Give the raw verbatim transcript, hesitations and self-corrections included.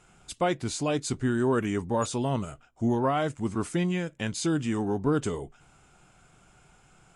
Despite the slight superiority of Barcelona, who arrived with Rafinha and Sergio Roberto,